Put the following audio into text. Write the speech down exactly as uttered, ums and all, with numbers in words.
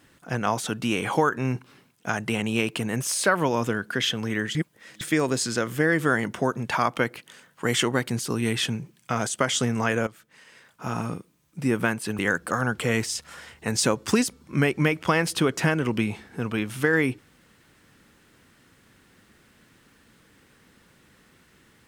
and also D A Horton, uh, Danny Akin, and several other Christian leaders feel this is a very, very important topic, racial reconciliation, uh, especially in light of uh, the events in the Eric Garner case. And so please make make plans to attend. It'll be it'll be very